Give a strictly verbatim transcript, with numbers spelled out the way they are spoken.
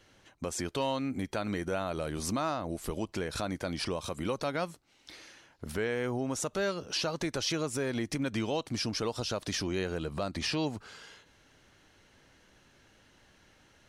בסרטון ניתן מידע על היוזמה, ופירוט להיכן ניתן לשלוח חבילות אגב, והוא מספר, שרתי את השיר הזה לעתים נדירות, משום שלא חשבתי שהוא יהיה רלוונטי שוב.